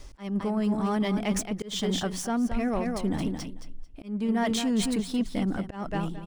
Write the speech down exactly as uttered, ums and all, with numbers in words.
I am going on an expedition of some peril tonight, and do not choose to keep them about me.